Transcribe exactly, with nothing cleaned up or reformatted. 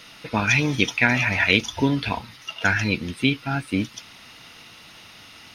話興業街係喺觀塘，但係唔知巴士